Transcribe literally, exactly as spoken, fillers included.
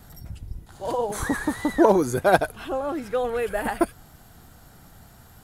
Whoa. What was that? I don't know, he's going way back.